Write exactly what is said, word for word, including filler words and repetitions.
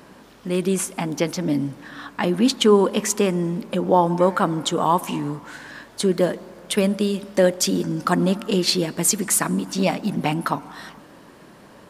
Ladies and gentlemen, I wish to extend a warm welcome to all of you to the twenty thirteen Connect Asia Pacific Summit here in Bangkok.